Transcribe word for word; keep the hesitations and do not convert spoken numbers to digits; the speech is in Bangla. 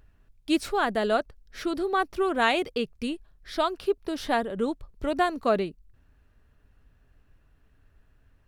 কিছু আদালত শুধুমাত্র রায়ের একটি সংক্ষিপ্তসার রূপ প্রদান করে।